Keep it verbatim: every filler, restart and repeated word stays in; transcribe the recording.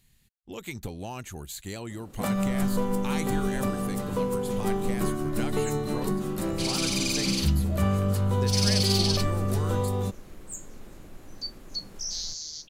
Looking to launch or scale your podcast? I Hear Everything delivers podcast production, growth, and monetization solutions that transform your words.